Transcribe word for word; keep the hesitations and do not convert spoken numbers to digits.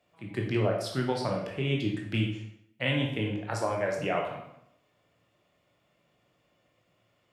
It could be like scribbles on a page. It could be anything as long as the outcome.